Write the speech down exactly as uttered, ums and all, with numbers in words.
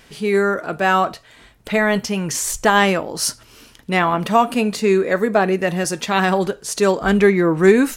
here about parenting styles. Now, I'm talking to everybody that has a child still under your roof.